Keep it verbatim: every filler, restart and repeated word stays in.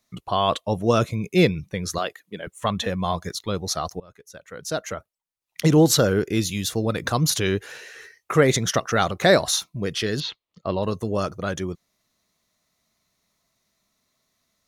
part of working in things like, you know, frontier markets, global south work, et cetera, et cetera. It also is useful when it comes to creating structure out of chaos, which is a lot of the work that I do with